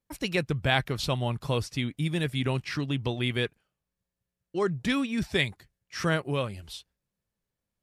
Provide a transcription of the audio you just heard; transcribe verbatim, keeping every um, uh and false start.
have to get the back of someone close to you, even if you don't truly believe it? Or do you think Trent Williams